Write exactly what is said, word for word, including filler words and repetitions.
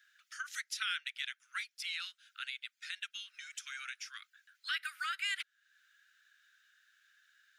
Perfect time to get a great deal on a dependable new Toyota truck. Like a rugged...